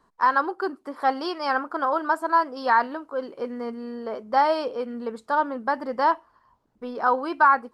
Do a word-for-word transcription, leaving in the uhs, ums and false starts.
انا ممكن تخليني يعني ممكن اقول مثلا يعلمكم ال- ان ال- ده اللي بيشتغل من بدري ده بيقويه بعد